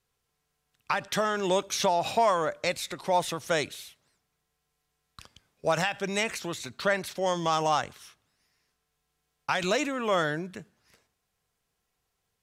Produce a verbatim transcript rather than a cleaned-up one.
I turned, looked, saw horror etched across her face. What happened next was to transform my life. I later learned